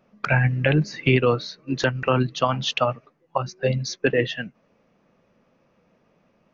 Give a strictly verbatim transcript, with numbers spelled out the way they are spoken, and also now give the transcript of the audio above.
Brandel's hero, General John Stark, was the inspiration.